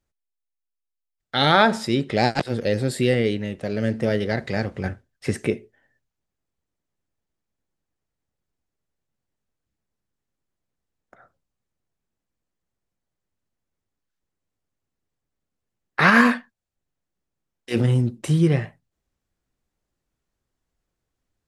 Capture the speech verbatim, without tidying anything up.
Ah, sí, claro, eso, eso sí eh, inevitablemente va a llegar, claro, claro. Si es que, ah, qué mentira.